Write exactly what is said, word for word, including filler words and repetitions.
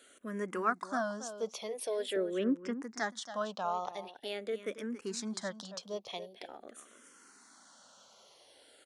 When the door closed, the tin soldier winked at the Dutch boy doll and handed the imitation turkey to the ten dolls.